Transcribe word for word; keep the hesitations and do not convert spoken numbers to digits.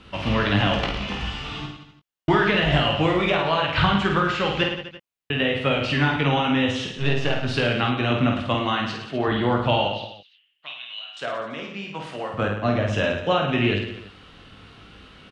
And we're going to help. We're going to help. Where we got a lot of controversial things today, folks. You're not going to want to miss this episode, and I'm going to open up the phone lines for your calls. Probably in the last hour, maybe before, but like I said, a lot of videos.